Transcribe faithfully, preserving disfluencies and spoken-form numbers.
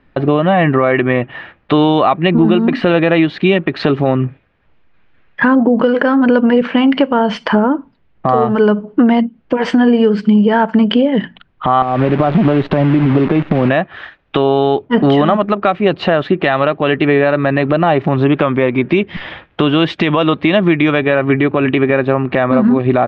बात करो ना एंड्रॉयड में, तो आपने गूगल हम्म पिक्सल वगैरह यूज किया है, पिक्सल फोन? हाँ, गूगल का मतलब मेरे फ्रेंड के पास था, तो हाँ मतलब मैं पर्सनली यूज नहीं किया। आपने किया है? हाँ, मेरे पास मतलब इस टाइम भी गूगल का ही फोन है। तो वो अच्छा। ना मतलब काफी अच्छा है, उसकी कैमरा क्वालिटी वगैरह मैंने एक बार ना आईफोन से भी कंपेयर की थी। तो जो स्टेबल होती है ना वीडियो वगैरह, वीडियो क्वालिटी वगैरह, जब हम कैमरा को हम्म हिला